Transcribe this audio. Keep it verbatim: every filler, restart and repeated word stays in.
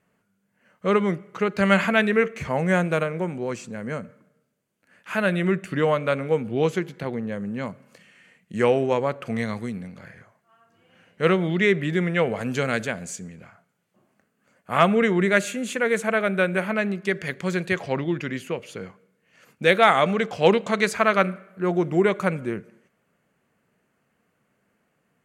여러분, 그렇다면 하나님을 경외한다는 건 무엇이냐면, 하나님을 두려워한다는 건 무엇을 뜻하고 있냐면요, 여호와와 동행하고 있는 거예요. 여러분, 우리의 믿음은요 완전하지 않습니다. 아무리 우리가 신실하게 살아간다는데 하나님께 백 퍼센트의 거룩을 드릴 수 없어요. 내가 아무리 거룩하게 살아가려고 노력한들